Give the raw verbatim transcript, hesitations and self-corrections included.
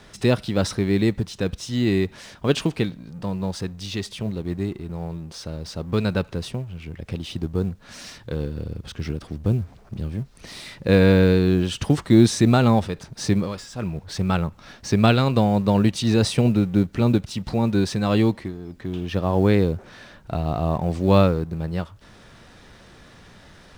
qui va se révéler petit à petit. Et en fait, je trouve qu'elle, dans, dans cette digestion de la B D et dans sa, sa bonne adaptation, je la qualifie de bonne euh, parce que je la trouve bonne, bien vu. Euh, je trouve que c'est malin en fait. C'est, ouais, c'est ça le mot. C'est malin. C'est malin dans, dans l'utilisation de, de plein de petits points de scénario que, que Gérard Way euh, a, a, envoie euh, de manière